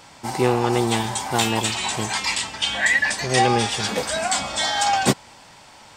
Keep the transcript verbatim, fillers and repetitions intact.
yung ano niya, camera. Ayan. Okay naman siya.